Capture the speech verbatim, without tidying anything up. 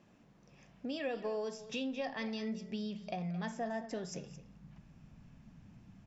Mee Rebus, Ginger Onions Beef and Masala Thosai